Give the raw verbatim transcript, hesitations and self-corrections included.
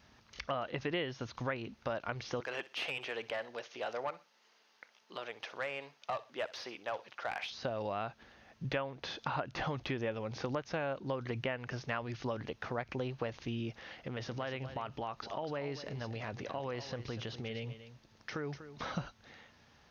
Uh, if it is, that's great, but I'm still going to change it again with the other one. Loading terrain. Oh, yep, see, no, it crashed. So uh, don't uh, don't do the other one. So let's uh, load it again, because now we've loaded it correctly with the emissive lighting, mod blocks always, and then we have the always simply just meaning true.